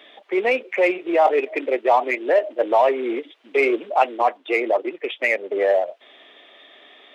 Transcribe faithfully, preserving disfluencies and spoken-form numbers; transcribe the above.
பிணை கைதியாக இருக்கின்ற ஜாமீன்ல இந்த லா is fail and not jail அப்படின்னு கிருஷ்ணய்யனுடைய